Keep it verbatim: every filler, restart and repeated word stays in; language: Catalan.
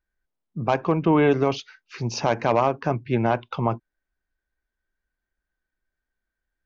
Va conduir-los fins a acabar el campionat com a